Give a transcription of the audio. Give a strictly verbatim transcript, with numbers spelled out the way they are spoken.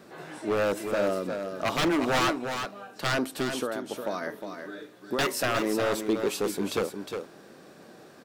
with um, a one hundred watt times two amplifier. Great sounding little speaker system too.